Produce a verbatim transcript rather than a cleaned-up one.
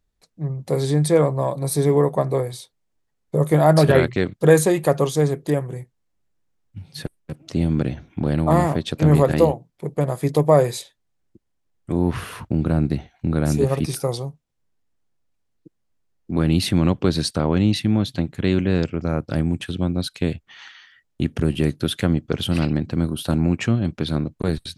Entonces, sincero, no, no estoy seguro cuándo es. Creo que, ah, no, ya ¿Será vi. que Trece y catorce de septiembre. septiembre? Bueno, buena Ah, fecha y me también ahí. faltó. Qué pena, Fito Páez. Uf, un grande, un Sí, grande un Fito. artistazo. Buenísimo, ¿no? Pues está buenísimo, está increíble, de verdad. Hay muchas bandas que y proyectos que a mí personalmente me gustan mucho, empezando pues